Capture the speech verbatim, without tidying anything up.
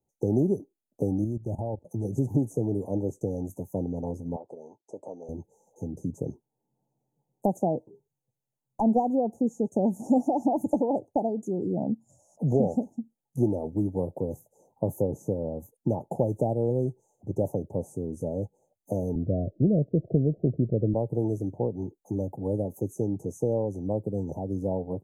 they need it. They need the help, and they just need someone who understands the fundamentals of marketing to come in and teach them. That's right. I'm glad you're appreciative of the work that I do, Ian. Well, you know, we work with our fair share of not quite that early, but definitely post-Series A. And, uh, you know, it's just convincing people that marketing is important and like where that fits into sales and marketing and how these all work